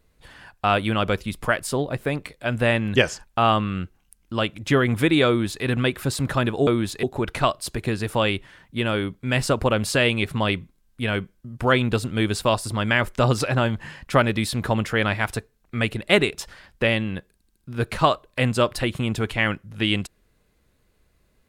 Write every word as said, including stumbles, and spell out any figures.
Uh, you and I both use Pretzel, I think, and then yes. Um, like during videos, it'd make for some kind of awkward cuts because if I, you know, mess up what I'm saying, if my, you know, brain doesn't move as fast as my mouth does, and I'm trying to do some commentary and I have to make an edit, then the cut ends up taking into account the. Ent-